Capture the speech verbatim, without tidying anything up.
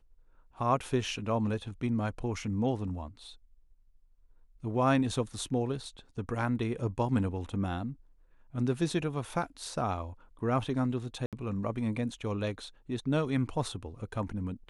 Hard fish and omelette have been my portion more than once. The wine is of the smallest, the brandy abominable to man, and the visit of a fat sow grouting under the table and rubbing against your legs is no impossible accompaniment